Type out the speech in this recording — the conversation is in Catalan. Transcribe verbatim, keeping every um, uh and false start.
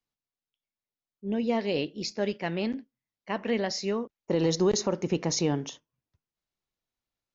No hi hagué històricament cap relació entre les dues fortificacions.